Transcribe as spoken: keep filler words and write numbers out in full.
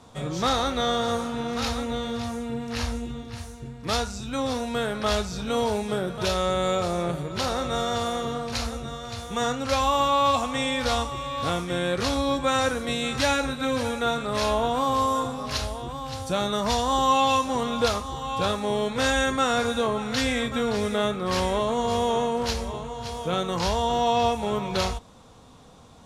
منم مظلوم مظلوم دهر منم، من راه میرم همه رو بر میگردونن، تنها موندم تموم مردم میدونن، تنها موندم